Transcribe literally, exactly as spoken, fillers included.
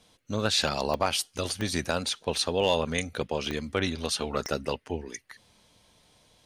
No deixar a l'abast dels visitants qualsevol element que posi en perill la seguretat del públic.